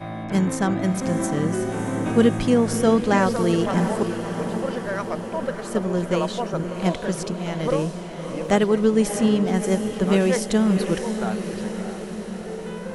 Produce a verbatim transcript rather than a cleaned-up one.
in some instances, would appeal so loudly and for civilization and Christianity that it would really seem as if the very stones would